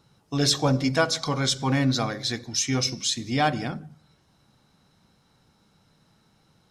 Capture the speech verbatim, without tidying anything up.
Les quantitats corresponents a l'execució subsidiària